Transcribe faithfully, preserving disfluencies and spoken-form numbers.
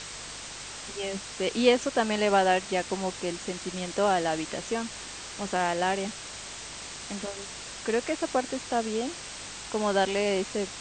Y, este, y eso también le va a dar ya como que el sentimiento a la habitación, o sea, al área. Entonces, creo que esa parte está bien, como darle ese